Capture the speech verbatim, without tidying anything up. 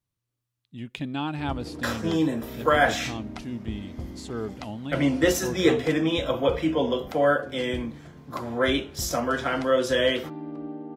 You cannot have a standard clean and fresh come to be served only. I mean, this is the epitome of what people look for in great summertime rosé.